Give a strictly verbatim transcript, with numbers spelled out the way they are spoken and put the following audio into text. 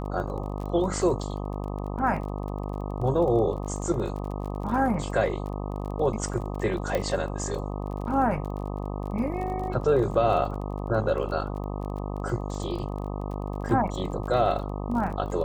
あの包装機、はい、物を包む機械を作ってる会社なんですよ。はい。えー、例えばなんだろうな、クッキークッキーとか、はい、あと